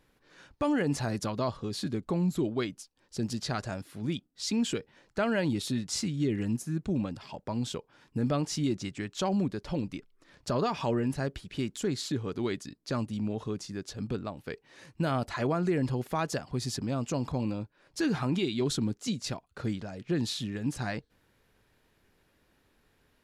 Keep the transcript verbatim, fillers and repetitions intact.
帮人才找到合适的工作位置，甚至洽谈福利、薪水，当然也是企业人资部门的好帮手，能帮企业解决招募的痛点，找到好人才匹配最适合的位置，降低磨合期的成本浪费。那台湾猎人头发展会是什么样的状况呢？这个行业有什么技巧可以来认识人才？